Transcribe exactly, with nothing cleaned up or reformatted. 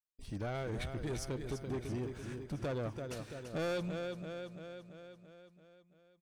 qui là, je vous laisserai peut-être décrire tout à l'heure. Euh, euh, euh, euh, euh, euh,